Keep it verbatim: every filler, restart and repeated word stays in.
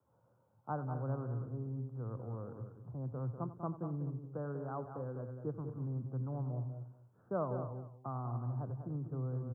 I don't know, whatever it is, AIDS or, or cancer or some, something very out there that's different from the, the normal show, um, and it had a theme to it,